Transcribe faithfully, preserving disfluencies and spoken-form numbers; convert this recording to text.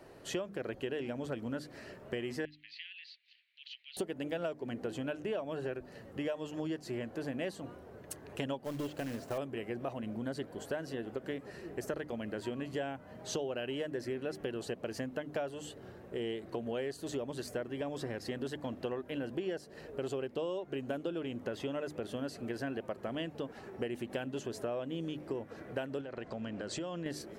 que requiere, digamos, algunas pericias especiales. Por supuesto que tengan la documentación al día, vamos a ser, digamos, muy exigentes en eso, que no conduzcan en estado de embriaguez bajo ninguna circunstancia. Yo creo que estas recomendaciones ya sobrarían decirlas, pero se presentan casos eh, como estos y vamos a estar, digamos, ejerciendo ese control en las vías, pero sobre todo brindándole orientación a las personas que ingresan al departamento, verificando su estado anímico, dándole recomendaciones